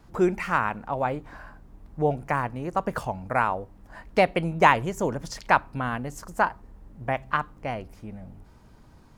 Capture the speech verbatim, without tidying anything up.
พื้นฐานเอาไว้วงการนี้ต้องเป็นของเราแกเป็นใหญ่ที่สุดแล้วกลับมาเนี่ยจะแบ็กอัพแกอีกทีหนึ่ง